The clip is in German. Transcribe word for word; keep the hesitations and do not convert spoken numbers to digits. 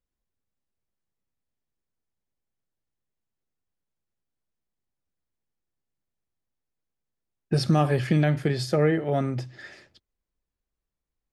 Das mache ich. Vielen Dank für die Story und